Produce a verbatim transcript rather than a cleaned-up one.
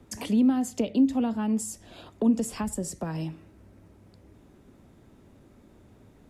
des Klimas, der Intoleranz und des Hasses bei.